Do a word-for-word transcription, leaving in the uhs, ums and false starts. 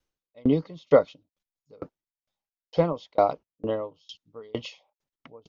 A new construction, the Penobscot Narrows Bridge, was